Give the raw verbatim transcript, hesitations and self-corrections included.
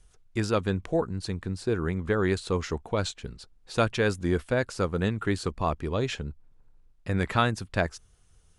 is of importance in considering various social questions, such as the effects of an increase of population and the kinds of tax